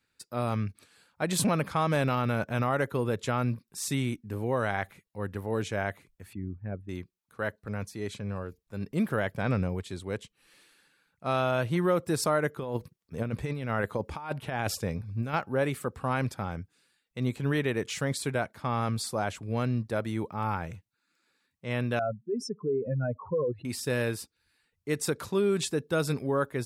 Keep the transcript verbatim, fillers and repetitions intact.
Um, I just want to comment on a, an article that John C. Dvorak, or Dvorak, if you have the correct pronunciation or the incorrect, I don't know which is which. Uh, he wrote this article, an opinion article, Podcasting, Not Ready for Prime Time. And you can read it at shrinkster.com slash 1WI. And uh, basically, and I quote, he says, "It's a kludge that doesn't work as